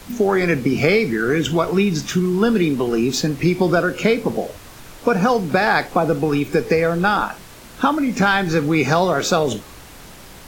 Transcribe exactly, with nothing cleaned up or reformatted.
Oriented behavior is what leads to limiting beliefs in people that are capable, but held back by the belief that they are not. How many times have we held ourselves